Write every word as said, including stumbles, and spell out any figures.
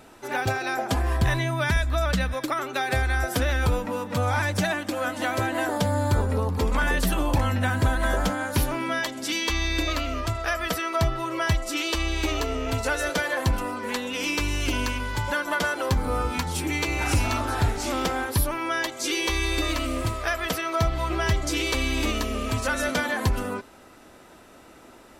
Anywhere I go, they go conquer and I say, oh, oh, oh, I tell you I'm Javana. Oh, oh, oh, my soul, one down, man. So my G, everything go good, my G. Just a guy to believe, not man, I don't go retreat. So my G, everything go good, my G. Just a guy to